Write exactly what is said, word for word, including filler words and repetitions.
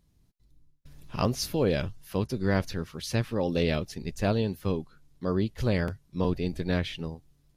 Hans Foya photographed her for several layouts in Italian Vogue, Marie Claire, Mode International.